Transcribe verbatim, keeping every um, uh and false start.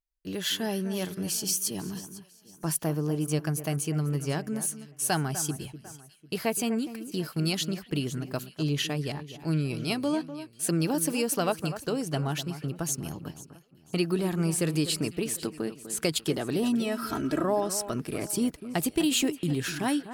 «Лишай нервной системы», — поставила Лидия Константиновна диагноз сама себе. И хотя никаких внешних признаков лишая у нее не было, сомневаться в ее словах никто из домашних не посмел бы. Регулярные сердечные приступы, скачки давления, хондроз, панкреатит, а теперь еще и лишай